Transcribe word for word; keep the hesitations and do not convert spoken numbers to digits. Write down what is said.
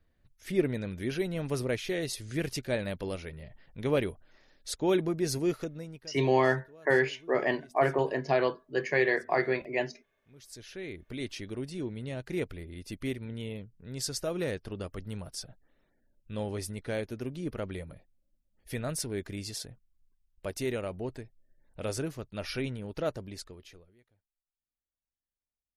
Фирменным движением возвращаясь в вертикальное положение. Говорю, сколь бы безвыходной ни казалась Seymour Hersh wrote an article entitled The Trader Arguing Against. Мышцы шеи, плечи и груди у меня окрепли, и теперь мне не составляет труда подниматься. Но возникают и другие проблемы. Финансовые кризисы, потеря работы, разрыв отношений, утрата близкого человека.